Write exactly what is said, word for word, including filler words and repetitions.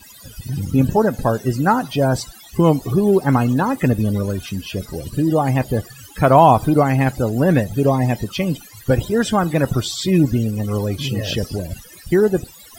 The important part is not just who am, who am I not going to be in relationship with? Who do I have to cut off? Who do I have to limit? Who do I have to change? But here's who I'm going to pursue being in relationship yes. with. Here are the